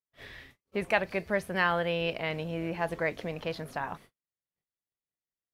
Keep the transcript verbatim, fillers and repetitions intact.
He's got a good personality and he has a great communication style.